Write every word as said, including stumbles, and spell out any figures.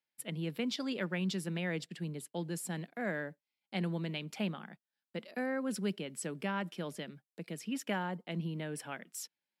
and he eventually arranges a marriage between his oldest son Ur and a woman named Tamar. But Ur was wicked, so God kills him, because he's God and he knows hearts.